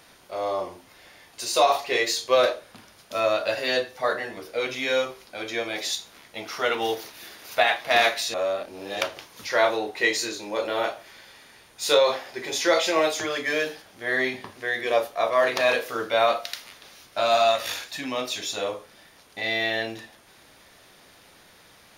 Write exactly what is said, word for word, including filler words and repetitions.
Um, it's a soft case, but uh, Ahead partnered with O G O. O G O makes incredible backpacks, uh, and travel cases and whatnot. So the construction on it's really good, very, very good. I've, I've already had it for about uh, two months or so, and